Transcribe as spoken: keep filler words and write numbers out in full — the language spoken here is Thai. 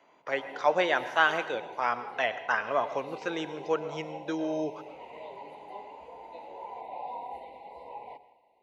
เขาพยายามสร้างให้เกิดความแตกต่างระหว่างคนมุสลิมคนฮินดู